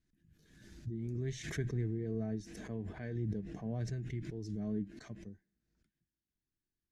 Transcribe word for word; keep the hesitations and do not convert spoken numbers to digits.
The English quickly realized how highly the Powhatan peoples valued copper.